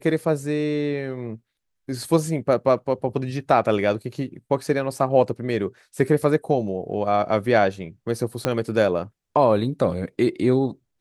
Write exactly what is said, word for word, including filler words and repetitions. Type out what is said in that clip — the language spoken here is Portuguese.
querer fazer. Se fosse assim, pra, pra, pra poder digitar, tá ligado? Que, que, qual que seria a nossa rota primeiro? Você queria fazer como o- a, a viagem? Como é que é o funcionamento dela? Olha, então, eu, eu